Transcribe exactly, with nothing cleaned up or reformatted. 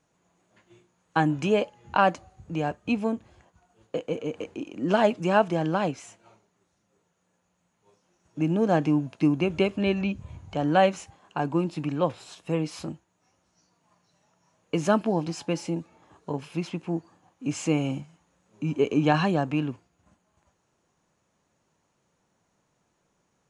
and they had they have even uh, uh, uh, life. They have their lives. They know that they they will definitely their lives are going to be lost very soon. Example of this person, of these people, is uh, Yahaya Bello.